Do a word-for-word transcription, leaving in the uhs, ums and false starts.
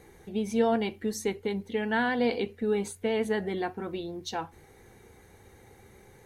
Divisione più settentrionale e più estesa della provincia.